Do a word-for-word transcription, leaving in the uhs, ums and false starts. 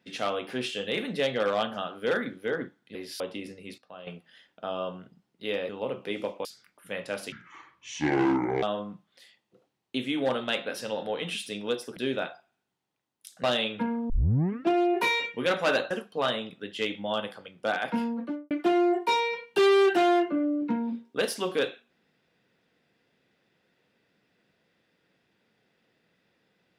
Charlie Christian, even Django Reinhardt, very, very his ideas in his playing. Um, yeah, a lot of bebop was fantastic. So, um, if you want to make that sound a lot more interesting, let's look do that. Playing, we're going to play that instead of playing the G minor coming back. Let's look at